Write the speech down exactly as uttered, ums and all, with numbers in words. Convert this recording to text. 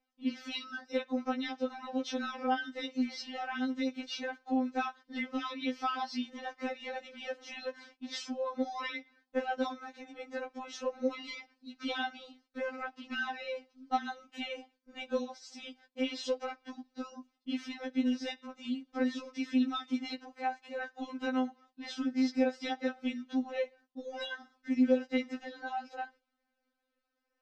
Il film è accompagnato da una voce narrante e esilarante che ci racconta le varie fasi della carriera di Virgil, il suo amore per la donna che diventerà poi sua moglie, i piani per rapinare banche, negozi e soprattutto il film è pieno esempio di presunti filmati d'epoca che raccontano le sue disgraziate avventure, una più divertente dell'altra.